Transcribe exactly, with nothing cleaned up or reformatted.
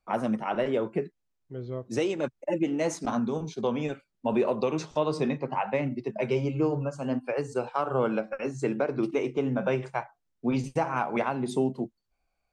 عزمت عليا وكده. بالظبط. زي ما بتقابل ناس ما عندهمش ضمير، ما بيقدروش خالص ان انت تعبان، بتبقى جاي لهم مثلا في عز الحر ولا في عز البرد وتلاقي كلمه بايخه ويزعق ويعلي صوته.